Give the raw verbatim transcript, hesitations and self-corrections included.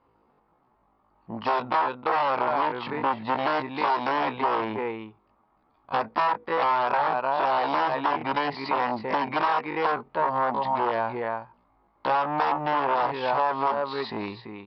ਜਦੋਂ ਦੌਰ ਵਿੱਚ ਬਿਜਲੀ ਚਲੀ ਗਈ ਅਤੇ ਪਾਰਾ ਚਾਲੀ ਡਿਗਰੀ ਸੈਂਟੀਗ੍ਰੇਡ ਪਹੁੰਚ ਗਿਆ ਤਾਂ ਮੈਨੂੰ ਰਹਿਸ਼ਾ ਵਿੱਚ ਸੀ।